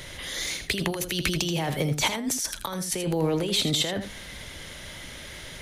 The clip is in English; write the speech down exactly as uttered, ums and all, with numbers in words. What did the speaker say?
People with B P D have intense, unstable relationship.